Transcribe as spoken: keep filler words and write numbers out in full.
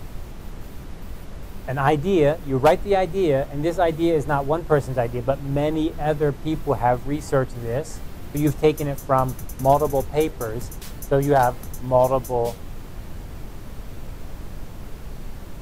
an idea, you write the idea, and this idea is not one person's idea, but many other people have researched this. You've taken it from multiple papers, so you have multiple